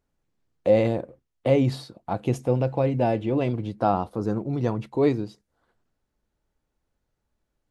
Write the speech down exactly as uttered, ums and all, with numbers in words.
É, é isso, a questão da qualidade. Eu lembro de estar fazendo um milhão de coisas